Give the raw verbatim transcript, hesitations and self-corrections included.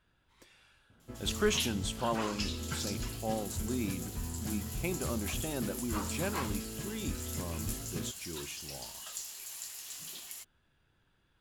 As Christians following Saint Paul's lead, we came to understand that we were generally free from this Jewish law.